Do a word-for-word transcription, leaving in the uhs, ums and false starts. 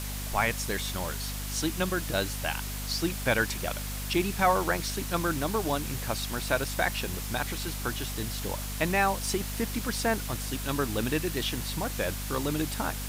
quiets their snores. Sleep Number does that. Sleep better together. J D Power ranks Sleep Number number one in customer satisfaction with mattresses purchased in-store. And now, save fifty percent on Sleep Number limited edition smart bed for a limited time.